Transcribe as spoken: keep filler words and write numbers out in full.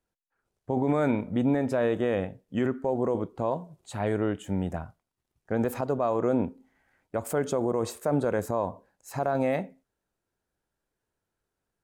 복음은 믿는 자에게 율법으로부터 자유를 줍니다. 그런데 사도 바울은 역설적으로 십삼 절에서 사랑의